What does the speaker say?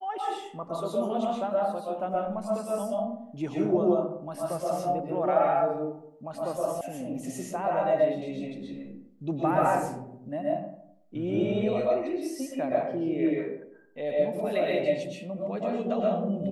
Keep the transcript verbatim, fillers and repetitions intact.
uma pessoa como nós, tá? Só que está numa situação de rua, uma situação deplorável, uma situação assim, necessitada, né, de, de, de, do básico, né? E eu acredito sim, cara, que, é, como eu falei, a gente não pode mudar o mundo,